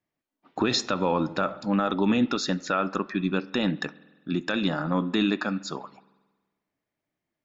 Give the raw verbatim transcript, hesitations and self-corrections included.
Questa volta un argomento senz'altro più divertente: l'italiano delle canzoni.